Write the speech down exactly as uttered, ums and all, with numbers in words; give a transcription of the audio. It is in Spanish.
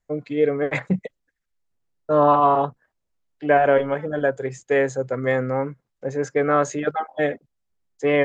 un Kirme. No, claro, imagina la tristeza también, ¿no? Así es que no, sí, yo también, sí,